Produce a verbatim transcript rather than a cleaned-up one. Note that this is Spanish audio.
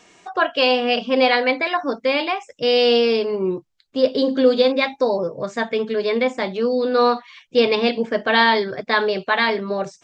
Porque generalmente los hoteles eh, ti- incluyen ya todo, o sea, te incluyen desayuno, tienes el buffet para al- también para almuerzo